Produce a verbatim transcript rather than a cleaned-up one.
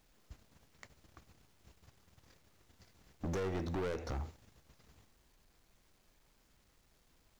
дэвид гуэтта